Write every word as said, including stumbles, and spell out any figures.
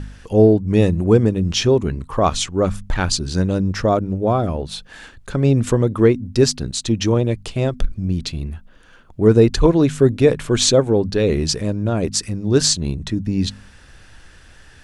Old men, women, and children cross rough passes and untrodden wilds, coming from a great distance to join a camp meeting, where they totally forget for several days and nights in listening to these